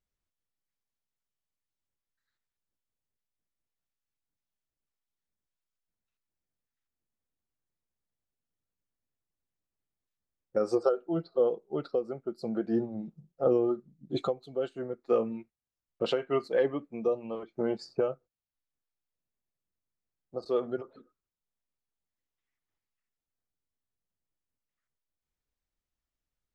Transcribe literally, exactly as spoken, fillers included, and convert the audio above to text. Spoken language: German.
Ja, es ist halt ultra, ultra simpel zum Bedienen. Also ich komme zum Beispiel mit, ähm, wahrscheinlich benutzt du Ableton dann, aber ich bin mir nicht sicher. Was du benutzt.